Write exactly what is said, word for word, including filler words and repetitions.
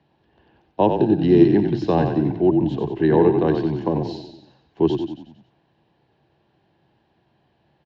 After the D A emphasized the importance of prioritizing funds for